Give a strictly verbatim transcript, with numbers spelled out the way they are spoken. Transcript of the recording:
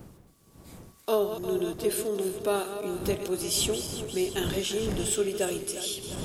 Or, nous ne défendons pas une telle position, mais un régime de solidarité.